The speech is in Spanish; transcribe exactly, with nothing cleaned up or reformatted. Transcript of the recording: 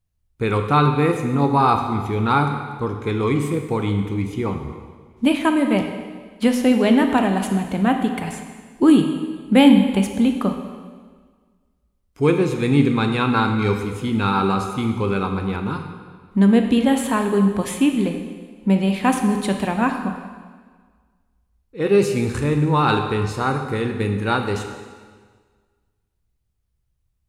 Pero tal vez no va a funcionar porque lo hice por intuición. Déjame ver. Yo soy buena para las matemáticas. Uy, ven, te explico. ¿Puedes venir mañana a mi oficina a las cinco de la mañana? No me pidas algo imposible. Me dejas mucho trabajo. Eres ingenua al pensar que él vendrá después.